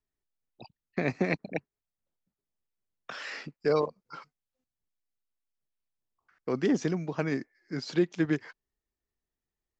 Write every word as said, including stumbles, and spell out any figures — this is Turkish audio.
Ya, o o değil, senin bu, hani, sürekli bir